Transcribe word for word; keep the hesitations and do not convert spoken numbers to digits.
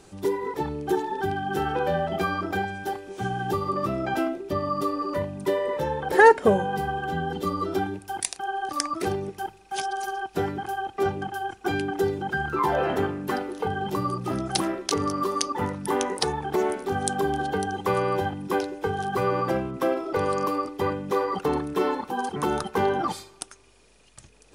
Purple.